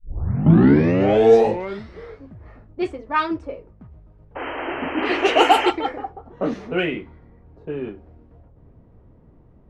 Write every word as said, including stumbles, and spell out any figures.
This is round two. Three, two.